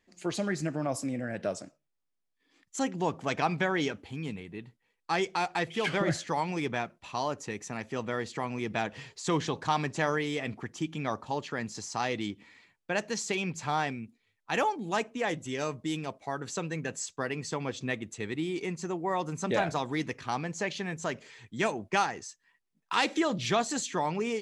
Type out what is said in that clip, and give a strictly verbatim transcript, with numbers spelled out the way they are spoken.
for some reason, everyone else on the internet doesn't. It's like, look, like I'm very opinionated. I, I, I feel sure. very strongly about politics, and I feel very strongly about social commentary and critiquing our culture and society. But at the same time, I don't like the idea of being a part of something that's spreading so much negativity into the world. And sometimes yeah. I'll read the comment section and it's like, yo, guys, I feel just as strongly